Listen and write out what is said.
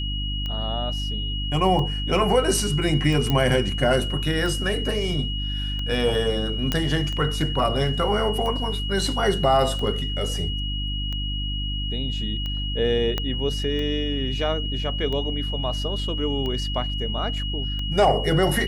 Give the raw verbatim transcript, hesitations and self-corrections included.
Ah, sim. Eu não, eu não vou nesses brinquedos mais radicais, porque esse nem tem, é, não tem gente de participar, né? Então eu vou nesse mais básico aqui, assim. Entendi. É, e você já, já pegou alguma informação sobre o, esse parque temático? Não, eu, meu, fi-